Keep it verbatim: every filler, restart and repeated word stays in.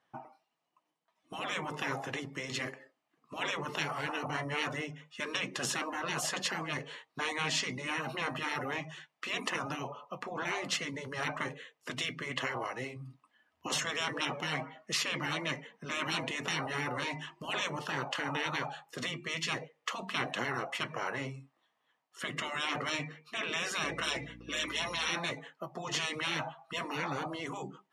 မော်လီဝတ်သတိပေးချက်မော်လီဝတ်အာဏာပိုင်များသည်ယနေ့ဒီဇင်ဘာလဆယ့်ခြောက်ရက်နိုင်ငံရှိနေရာအမျှပြားတွင်ပြင်းထန်သောအပူလှိုင်းအခြေအနေများအတွက်သတိပေးထားပါသည်ဩစတြေးလျမြောက်ပိုင်းအရှေ့ပိုင်းနဲ့အလယ်ပိုင်းဒေသများတွင်မော်လီဝတ်ဌာနကသတိပေးချက်ထုတ်ပြန်ထားတာဖြစ်ပါတယ်။ Victoria တွင်နှစ်လေးဆယ်အတွင်းလေပြင်းများနဲ့အပူချိန်များမြင့်မားလာမည်ဟု